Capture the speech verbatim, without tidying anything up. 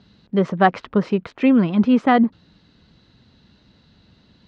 This vexed Pussy extremely, and he said,